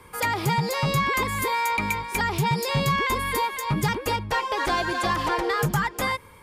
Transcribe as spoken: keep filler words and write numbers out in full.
सहेलिया से सहेलिया से जाके कट जाब जहानाबाद।